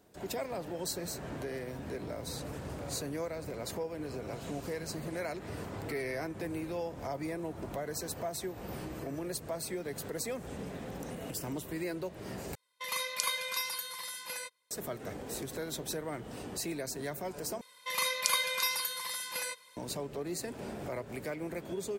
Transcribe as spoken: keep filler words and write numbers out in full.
Escuchar las voces de, de las señoras, de las jóvenes, de las mujeres en general, que han tenido a bien ocupar ese espacio como un espacio de expresión. Estamos pidiendo... Hace falta, si ustedes observan, sí le hace ya falta, estamos... nos autoricen para aplicarle un recurso.